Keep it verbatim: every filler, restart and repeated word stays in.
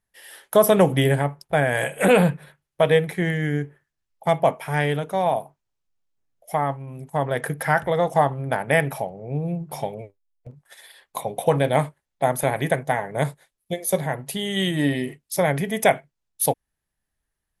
ก็สนุกดีนะครับแต่ประเด็นคือความปลอดภัยแล้วก็ความความอะไรคึกคักแล้วก็ความหนาแน่นของของของคนเนี่ยเนาะตามสถานที่ต่างๆนะซึ่งสถานที่สถานที่ที่จัด